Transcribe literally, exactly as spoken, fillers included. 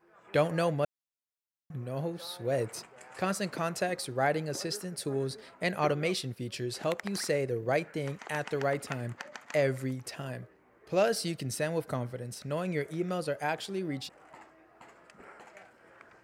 Don't know much. No sweat. Constant Contact's writing assistant tools and automation features help you say the right thing at the right time every time. Plus, you can send with confidence, knowing your emails are actually reaching